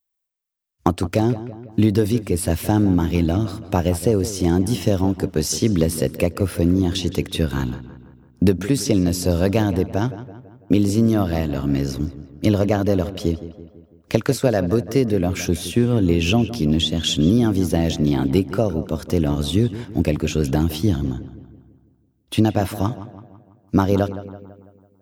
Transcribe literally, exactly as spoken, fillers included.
En tout cas, Ludovic et sa femme Marie-Laure paraissaient aussi indifférents que possible à cette cacophonie architecturale. De plus, ils ne se regardaient pas, ils ignoraient leur maison, ils regardaient leurs pieds. Quelle que soit la beauté de leurs chaussures, les gens qui ne cherchent ni un visage ni un décor où porter leurs yeux ont quelque chose d'infirme. « Tu n'as pas froid ?» Marie-Laure